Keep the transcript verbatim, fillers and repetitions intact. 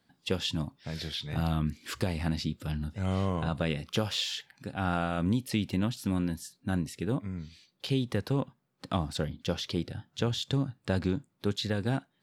ジョシュの、あ、ジョシュね、あ深い話いっぱいあるので。あ、まあいや、ジョシュについての質問です、なんですけど、うん、ケイタと、あ、sorry、ジョシュ・ケイタ。ジョシュとダグ、どちらが